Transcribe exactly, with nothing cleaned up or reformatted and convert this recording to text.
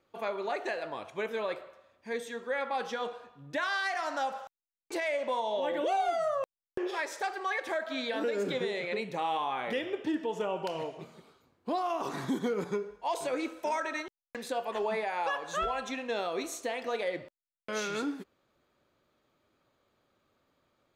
if I would like that that much. But if they're like, hey, so your grandpa Joe died on the table. Like a little I stuffed him like a turkey on Thanksgiving and he died. Gave him the people's elbow. Oh. Also, he farted and himself on the way out. Just wanted you to know. He stank like a bitch.